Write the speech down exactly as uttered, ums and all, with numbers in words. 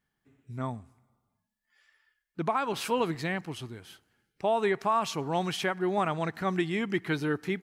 known. The Bible's full of examples of this. Paul the Apostle, Romans chapter one, I want to come to you because there are people